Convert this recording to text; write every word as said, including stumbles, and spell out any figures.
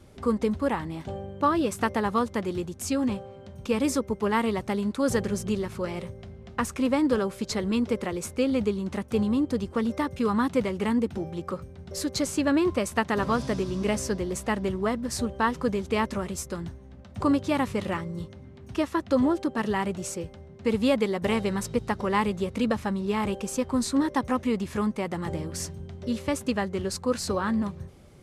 contemporanea. Poi è stata la volta dell'edizione che ha reso popolare la talentuosa Drusilla Foer, ascrivendola ufficialmente tra le stelle dell'intrattenimento di qualità più amate dal grande pubblico. Successivamente è stata la volta dell'ingresso delle star del web sul palco del Teatro Ariston, come Chiara Ferragni, che ha fatto molto parlare di sé, per via della breve ma spettacolare diatriba familiare che si è consumata proprio di fronte ad Amadeus. Il festival dello scorso anno